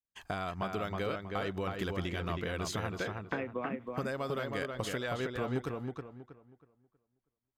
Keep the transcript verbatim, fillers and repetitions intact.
මදුරංග අයිබෝන් කියලා පිළිගන්නවා අපේ වැඩසටහනට. හොඳයි මදුරංග ඔස්ට්‍රේලියාවේ ප්‍රමුඛ